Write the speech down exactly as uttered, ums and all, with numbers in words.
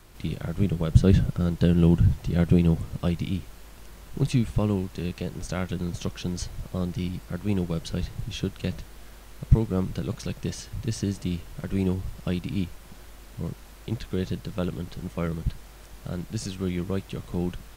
the Arduino website and download the Arduino I D E. Once you follow the getting started instructions on the Arduino website, you should get a program that looks like this. This is the Arduino I D E, or Integrated Development Environment, and this is where you write your code